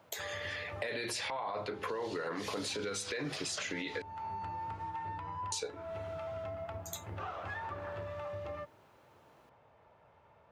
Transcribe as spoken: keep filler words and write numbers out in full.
At its heart, the program considers dentistry as medicine.